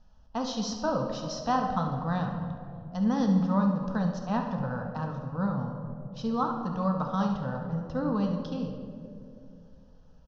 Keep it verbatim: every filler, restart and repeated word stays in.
As she spoke, she spat upon the ground, and then, drawing the prince after her out of the room, she locked the door behind her and threw away the key.